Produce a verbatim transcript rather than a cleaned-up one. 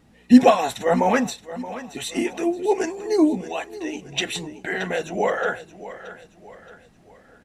He paused for a moment, for a moment to see if the woman knew what the Egyptian pyramids were.